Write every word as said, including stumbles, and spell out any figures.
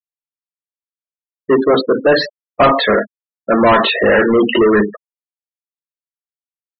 It was the best butter the March Hare meekly replied.